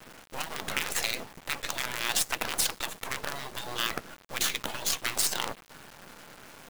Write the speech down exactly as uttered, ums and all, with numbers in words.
Robert Garthy popularized the concept of programmable matter, which he calls Winston.